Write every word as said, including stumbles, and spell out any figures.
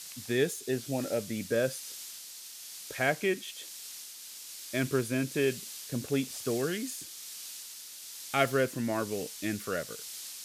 this is one of the best packaged and presented complete stories I've read from Marvel in forever.